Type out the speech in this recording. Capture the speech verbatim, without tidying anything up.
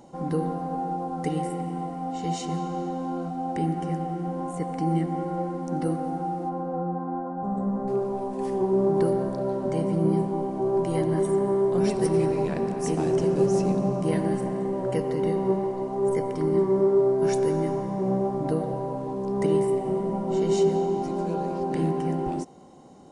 du, trys, šeši, penki, septyni, du, du, devyni, vienas, aštuoni, penki, vienas, keturi, septyni, aštuoni, du, trys, šeši, penki.